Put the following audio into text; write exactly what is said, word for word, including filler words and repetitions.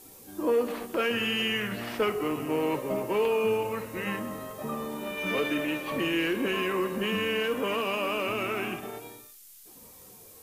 Остаишься гложи, под мечею делай.